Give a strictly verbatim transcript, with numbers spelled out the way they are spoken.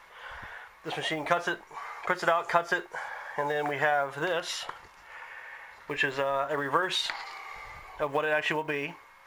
This machine cuts it, puts it out, cuts it, and then we have this, which is uh, a reverse of what it actually will be.